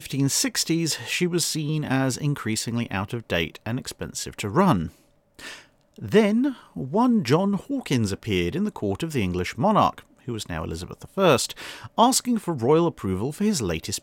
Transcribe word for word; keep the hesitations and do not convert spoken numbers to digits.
fifteen sixties, she was seen as increasingly out of date and expensive to run. Then, one John Hawkins appeared in the court of the English monarch, who was now Elizabeth the First, asking for royal approval for his latest